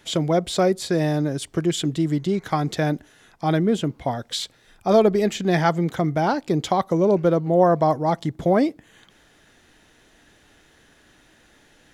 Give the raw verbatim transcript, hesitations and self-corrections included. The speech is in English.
some websites and has produced some D V D content on amusement parks. I thought it'd be interesting to have him come back and talk a little bit more about Rocky Point.